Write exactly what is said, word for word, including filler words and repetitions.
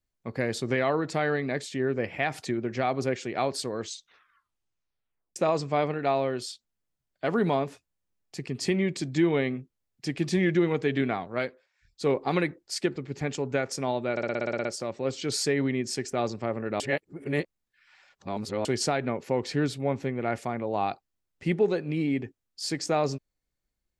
Okay, so they are retiring next year. They have to. Their job was actually outsourced. six thousand five hundred dollars every month to continue to doing to continue doing what they do now, right? So I'm going to skip the potential debts and all of that, that stuff. Let's just say we need six thousand five hundred dollars. Okay. Um, so actually, side note, folks, here's one thing that I find a lot. People that need six thousand